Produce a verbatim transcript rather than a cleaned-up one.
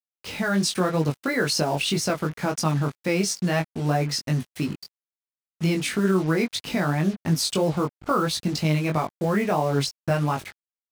Karen struggled to free herself. She suffered cuts on her face, neck, legs, and feet. The intruder raped Karen and stole her purse containing about forty dollars, then left her.